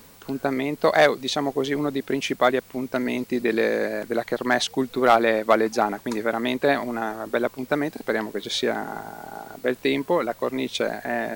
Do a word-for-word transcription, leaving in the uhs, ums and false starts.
Appuntamento è, diciamo così, uno dei principali appuntamenti delle, della Kermesse culturale valleggiana, quindi veramente un bel appuntamento, speriamo che ci sia bel tempo. La cornice è